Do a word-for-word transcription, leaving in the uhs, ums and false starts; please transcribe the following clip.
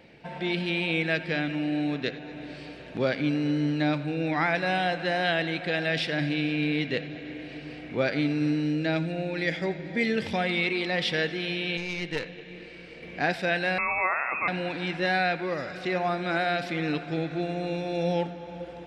به لكنود وإنه على ذلك لشهيد وإنه لحب الخير لشديد أفلا يعلم إذا بعثر ما في القبور